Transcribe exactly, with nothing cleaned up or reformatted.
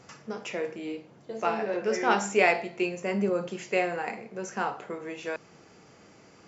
not charity but those kind of C I P things then they will give them like those kind of provision